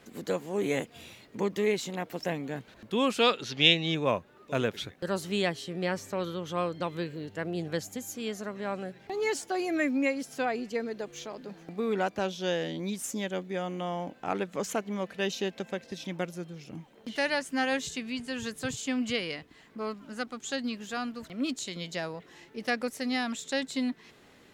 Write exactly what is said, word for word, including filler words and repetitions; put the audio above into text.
Budowuje, buduje się na potęgę. Dużo zmieniło na lepsze. Rozwija się miasto, dużo nowych tam inwestycji jest robionych. Nie stoimy w miejscu, a idziemy do przodu. Były lata, że nic nie robiono, ale w ostatnim okresie to faktycznie bardzo dużo. I teraz nareszcie widzę, że coś się dzieje, bo za poprzednich rządów nic się nie działo. I tak oceniałam Szczecin.